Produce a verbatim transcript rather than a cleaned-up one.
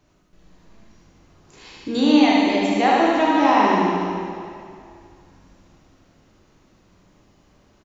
Нет, я тебя поздравляю!